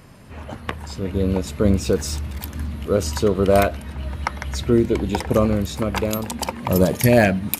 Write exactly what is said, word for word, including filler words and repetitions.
So again, the spring sits, rests over that screw that we just put on there and snug down, or that tab.